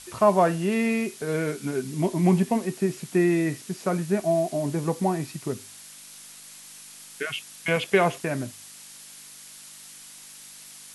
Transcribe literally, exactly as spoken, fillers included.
travaillé, euh, le- mon, mon diplôme était, c'était spécialisé en, en développement et site web. P H P, H P, H T M L.